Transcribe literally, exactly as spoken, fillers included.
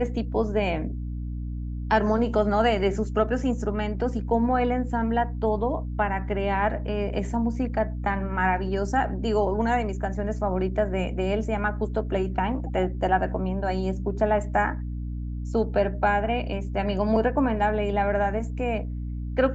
tipos de armónicos, ¿no? De, de sus propios instrumentos y cómo él ensambla todo para crear eh, esa música tan maravillosa. Digo, una de mis canciones favoritas de, de él se llama Justo Playtime, te, te la recomiendo ahí, escúchala, está súper padre, este amigo, muy recomendable, y la verdad es que